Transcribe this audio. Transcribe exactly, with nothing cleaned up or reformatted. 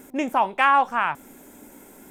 หนึ่งสองเก้าค่ะ